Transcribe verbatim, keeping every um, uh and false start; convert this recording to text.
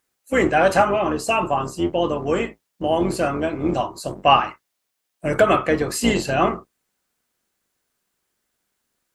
歡迎大家參加我哋三藩市播道會網上嘅五堂崇拜。我哋今日繼續思想